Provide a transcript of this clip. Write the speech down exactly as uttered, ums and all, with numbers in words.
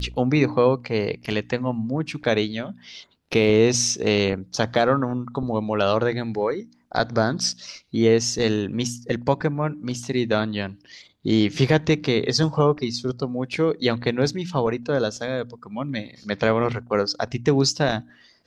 un videojuego que, que le tengo mucho cariño, que es, eh, sacaron un como emulador de Game Boy Advance y es el, mis- el Pokémon Mystery Dungeon. Y fíjate que es un juego que disfruto mucho y aunque no es mi favorito de la saga de Pokémon, me, me trae buenos recuerdos. ¿A ti te gusta?